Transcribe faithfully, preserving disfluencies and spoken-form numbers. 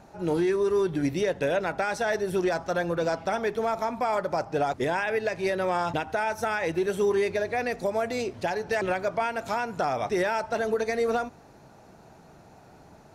නොයවරු විදියට නටාෂා එදිරිසූරිය අත්අඩංගුවට ගත්තාම එතුමා කම්පාවට පත් වෙලා. එයා ඇවිල්ලා කියනවා නටාෂා එදිරිසූරිය කියලා කියන්නේ කොමඩි චරිතයක් රඟපාන කාන්තාවක්. එයා අත්අඩංගුවට ගැනීම